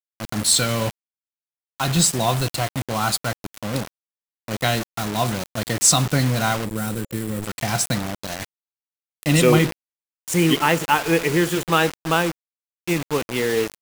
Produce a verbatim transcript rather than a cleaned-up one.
Um, so I just love the technical aspect of foiling. Like, I, I love it. Like, it's something that I would rather do over casting all day. And it so, might... See, I, I, here's just my, my input here is,